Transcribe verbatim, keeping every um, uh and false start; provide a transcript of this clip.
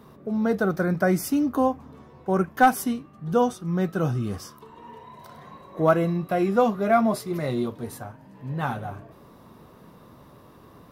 un metro treinta y cinco por casi dos metros diez. cuarenta y dos gramos y medio pesa, nada.